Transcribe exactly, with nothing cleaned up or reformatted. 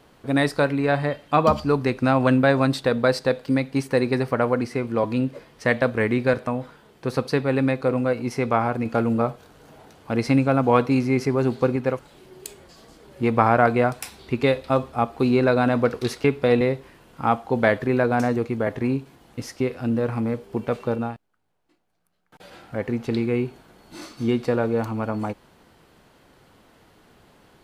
Organise कर लिया है। अब आप लोग देखना one by one step by step कि मैं किस तरीके से फटाफट इसे व्लॉगिंग सेटअप रेडी करता हूँ। तो सबसे पहले मैं करूँगा, इसे बाहर निकालूँगा और इसे निकालना बहुत ही ईजी है। इसे बस ऊपर की तरफ, ये बाहर आ गया, ठीक है। अब आपको ये लगाना है, बट उसके पहले आपको बैटरी लगाना है, जो कि बैटरी इसके अंदर हमें पुटअप करना है। बैटरी चली गई, ये चला गया हमारा माइक।